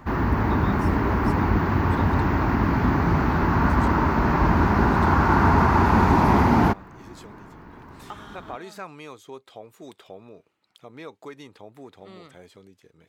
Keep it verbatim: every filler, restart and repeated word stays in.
那法律上没有说同父同母，没有规定同父同母才是兄弟姐妹。